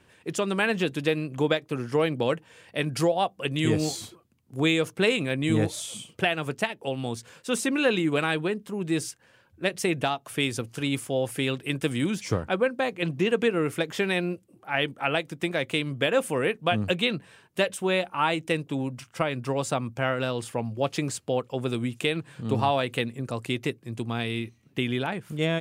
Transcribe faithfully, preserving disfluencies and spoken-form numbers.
It's on the manager to then go back to the drawing board and draw up a new yes. way of playing, a new yes. plan of attack almost. So similarly, when I went through this, let's say, dark phase of three, four failed interviews, sure. I went back and did a bit of reflection, and I, I like to think I came better for it. But mm. again, that's where I tend to try and draw some parallels from watching sport over the weekend mm. to how I can inculcate it into my daily life. Yeah,